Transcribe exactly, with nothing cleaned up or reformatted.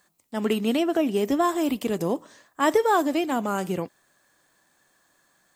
நம்முடைய நினைவுகள் எதுவாக இருக்கிறதோ அதுவாகவே நாம் ஆகிறோம்.